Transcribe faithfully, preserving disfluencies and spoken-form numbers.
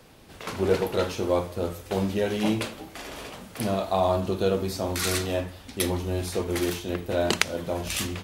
bude pokračovat v pondělí a do té doby samozřejmě je možné, že se objeví ještě některé další